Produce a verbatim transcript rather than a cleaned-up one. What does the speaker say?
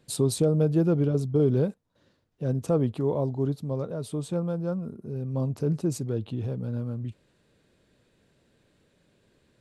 Sosyal medyada biraz böyle. Yani tabii ki o algoritmalar, yani sosyal medyanın e, mantalitesi belki hemen hemen